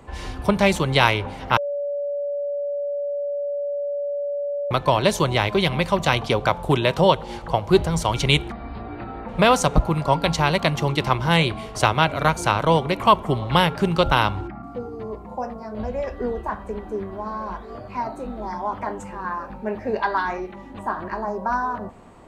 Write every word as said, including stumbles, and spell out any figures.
คนไทยส่วนใหญ่มาก่อนและส่วนใหญ่ก็ยังไม่เข้าใจเกี่ยวกับคุณและโทษของพืชทั้งสองชนิดแม้ว่าสรรพคุณของกัญชาและกัญชงจะทำให้สามารถรักษาโรคได้ครอบคลุมมากขึ้นก็ตามคือคนยังไม่ได้รู้จักจริงๆว่าแท้จริงแล้วอ่ะกัญชามันคืออะไรสารอะไรบ้าง